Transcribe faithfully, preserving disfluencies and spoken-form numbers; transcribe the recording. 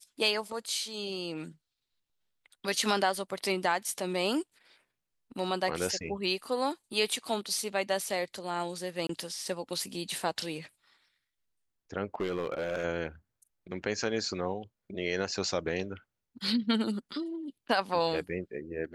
E aí eu vou te, vou te mandar as oportunidades também. Vou mandar aqui Manda seu assim. currículo e eu te conto se vai dar certo lá os eventos, se eu vou conseguir de fato ir. Tranquilo. É, não pensa nisso, não. Ninguém nasceu sabendo. Tá E bom. é bem, e é